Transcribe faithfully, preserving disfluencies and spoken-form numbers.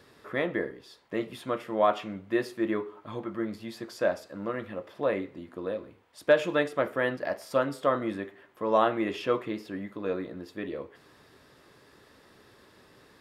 Cranberries. Thank you so much for watching this video. I hope it brings you success in learning how to play the ukulele. Special thanks to my friends at Sunstar Music for allowing me to showcase their ukulele in this video.